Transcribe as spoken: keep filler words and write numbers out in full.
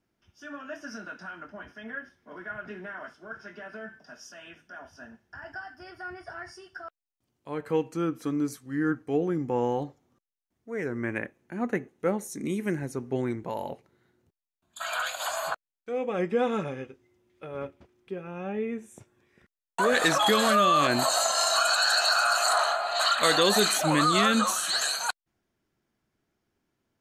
Sumo, this isn't the time to point fingers. What we gotta do now is work together to save Belson. I got dibs on his R C car. I called dibs on this weird bowling ball. Wait a minute, I don't think Belson even has a bowling ball. Oh my god. Uh, guys? What is going on? Are those its minions?